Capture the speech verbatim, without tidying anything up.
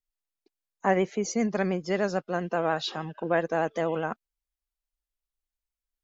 Edifici entre mitgeres de planta baixa, amb coberta de teula.